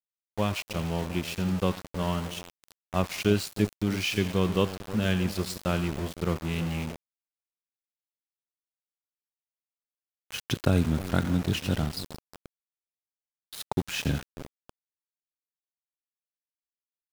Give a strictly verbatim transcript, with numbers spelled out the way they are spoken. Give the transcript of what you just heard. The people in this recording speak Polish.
płaszcza mogli się dotknąć, a wszyscy, którzy się go dotknęli, zostali uzdrowieni. Przeczytajmy fragment jeszcze raz. Skup się.